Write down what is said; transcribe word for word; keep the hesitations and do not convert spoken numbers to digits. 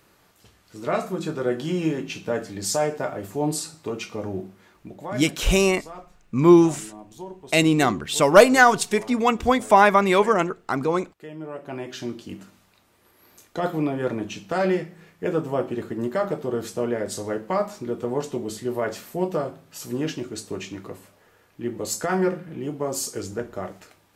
Здравствуйте, дорогие читатели сайта iPhones точка ру. You can't move any number. So right now it's fifty-one point five on the over-under. I'm going... Camera Connection Kit. Как вы, наверное, читали, это два переходника, которые вставляются в iPad для того, чтобы сливать фото с внешних источников. Либо с камер, либо с эс ди карт.